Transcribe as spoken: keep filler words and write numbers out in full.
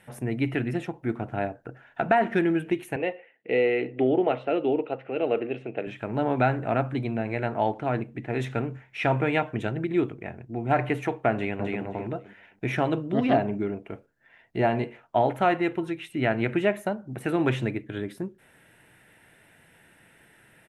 karşısına getirdiyse çok büyük hata yaptı. Ha, belki önümüzdeki sene e, doğru maçlarda doğru katkıları alabilirsin Talisca'nın ama ben Arap Ligi'nden gelen altı aylık bir Talisca'nın şampiyon yapmayacağını biliyordum yani. Bu herkes çok bence yanıldı bu konuda. Ve şu anda Hı bu hı. yani görüntü. Yani altı ayda yapılacak iş değil. Yani yapacaksan sezon başında getireceksin.